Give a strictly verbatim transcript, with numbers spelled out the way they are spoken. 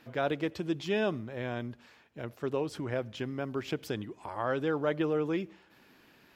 I've got to get to the gym. And, and for those who have gym memberships and you are there regularly,